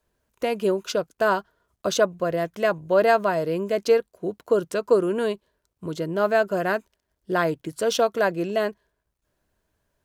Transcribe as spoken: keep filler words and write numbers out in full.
तें घेवंक शकता अशा बऱ्यांतल्या बऱ्या वायरिंगाचेर खूब खर्च करूनय म्हज्या नव्या घरांत लायटीचो शॉक लागिल्ल्यान